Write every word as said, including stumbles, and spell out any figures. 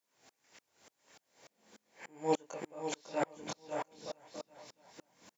музыка попса